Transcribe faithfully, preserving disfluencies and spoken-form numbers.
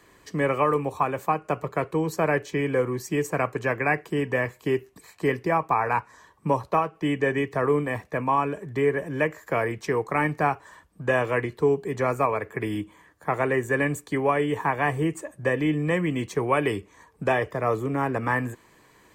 شمېر غړو مخالفت ته په کتو سره چې له روسیې سره په جګړه کې د ښکېلتیا په اړه محتاط دي د دې تړون احتمال ډېر لږ ښکاري چې اوکراین ته د غړیتوب اجازه ورکړي. ښاغلی زيلنسکي وایي هغه هیڅ دلیل نه ویني چې ولې دا اعتراضونه له منځه